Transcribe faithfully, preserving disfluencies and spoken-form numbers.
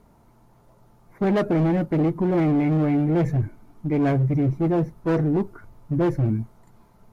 Fue la primera película en lengua inglesa de las dirigidas por Luc Besson.